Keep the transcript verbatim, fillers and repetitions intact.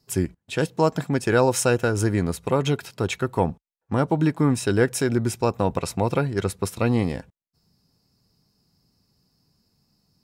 ци. Часть платных материалов сайта the venus project точка com. Мы опубликуем все лекции для бесплатного просмотра и распространения.